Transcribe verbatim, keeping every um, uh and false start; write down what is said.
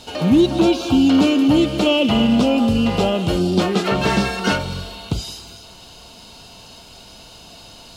Mitashine mikaline midalo.